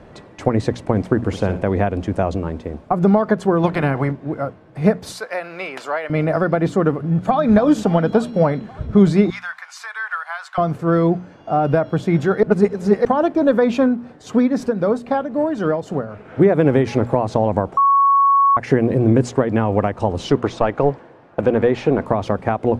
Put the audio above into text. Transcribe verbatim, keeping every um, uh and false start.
twenty-six point three percent that we had in two thousand nineteen. Of the markets we're looking at, we uh, hips and knees, right? I mean, everybody sort of probably knows someone at this point who's either considered or has gone through uh, that procedure. Is, is, is product innovation sweetest in those categories or elsewhere? We have innovation across all of our. Actually, in, in the midst right now of what I call a super cycle of innovation across our capital